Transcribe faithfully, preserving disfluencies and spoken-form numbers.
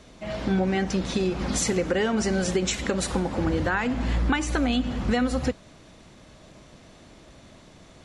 Um momento em que celebramos e nos identificamos como comunidade, mas também vemos o turismo